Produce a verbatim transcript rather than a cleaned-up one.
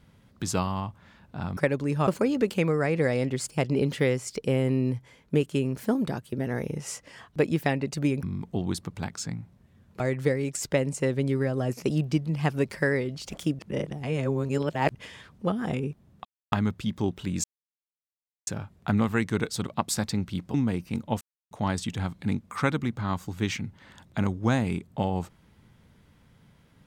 bizarre. Um, Incredibly hot. Before you became a writer, I understand you had an interest in making film documentaries, but you found it to be um, always perplexing. Hard, very expensive, and you realized that you didn't have the courage to keep it. Why? I'm a people pleaser. I'm not very good at sort of upsetting people. Making often requires you to have an incredibly powerful vision and a way of